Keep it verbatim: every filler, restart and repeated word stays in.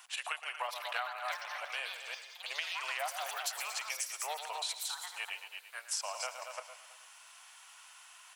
She quickly brought me down and I could come in, and immediately afterwards leaned against the doorpost, knitting, and saw nothing.